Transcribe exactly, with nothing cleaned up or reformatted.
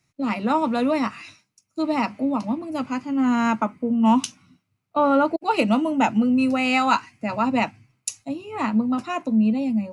หลายรอบแล้วด้วยอะ คือแบบกูหวังว่ามึงจะพัฒนาปรับปรุงเนาะ เออ แล้วกูก็เห็นว่ามึงแบบมึงมีแววอะ แต่ว่าแบบ ไอ้เหี้ย มึงมาพลาดตรงนี้ได้ยังไง